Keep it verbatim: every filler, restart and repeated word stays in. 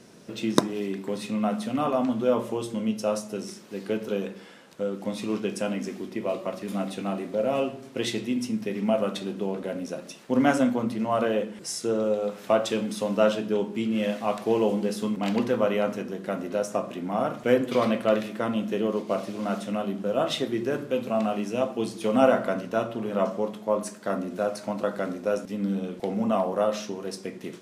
Deciziei Consiliului Național, amândoi au fost numiți astăzi de către Consiliul Județean Executiv al Partidului Național Liberal, președinți interimari la cele două organizații. Urmează în continuare să facem sondaje de opinie acolo unde sunt mai multe variante de candidați la primar, pentru a ne clarifica în interiorul Partidului Național Liberal și, evident, pentru a analiza poziționarea candidatului în raport cu alți candidați, contracandidați din comuna, orașul respectiv.